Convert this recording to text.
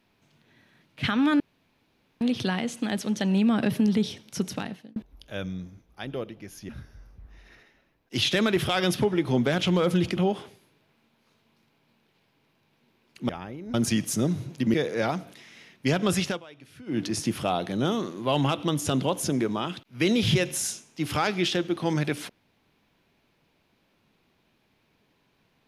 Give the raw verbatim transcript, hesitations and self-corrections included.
Kann man eigentlich leisten, als Unternehmer öffentlich zu zweifeln? Ähm, eindeutiges Ja. Ich stelle mal die Frage ins Publikum. Wer hat schon mal öffentlich geht hoch? Nein. Man sieht es, ne? Die, ja. Wie hat man sich dabei gefühlt, ist die Frage, ne? Warum hat man es dann trotzdem gemacht? Wenn ich jetzt die Frage gestellt bekommen hätte,